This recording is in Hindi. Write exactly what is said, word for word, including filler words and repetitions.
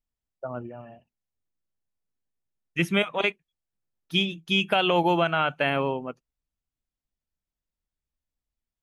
समझ गया मैं। जिसमें वो एक की की का लोगो बना आता है वो, मतलब।